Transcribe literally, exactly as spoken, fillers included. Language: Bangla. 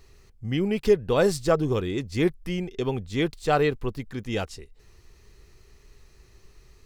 মিউনিখের ডয়েশ জাদুঘরে জেড তিন এবং জেড চারের প্রতিকৃতি আছে